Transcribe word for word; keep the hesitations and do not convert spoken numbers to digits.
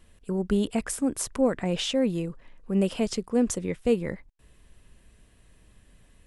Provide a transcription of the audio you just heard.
It will be excellent sport, I assure you, when they catch a glimpse of your figure.